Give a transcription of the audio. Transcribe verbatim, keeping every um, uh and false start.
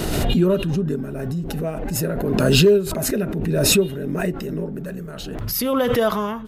Il y aura toujours des maladies qui, va, qui seront contagieuses parce que la population vraiment est énorme dans les marchés. Sur le terrain,